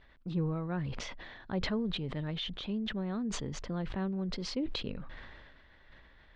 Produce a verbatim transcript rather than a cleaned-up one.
You were right. I told you that I should change my answers till I found one to suit you.